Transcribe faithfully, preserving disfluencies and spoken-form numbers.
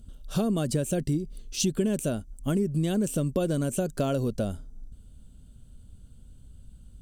हा माझ्यासाठी शिकण्याचा आणि ज्ञान संपादनाचा काळ होता.